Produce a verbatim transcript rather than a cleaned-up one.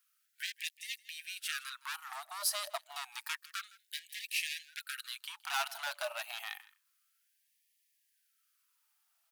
वे प्रत्येक TV channel पर लोगों से अपने निकटतम अंतरिक्ष यान पकड़ने की प्रार्थना कर रहे हैं।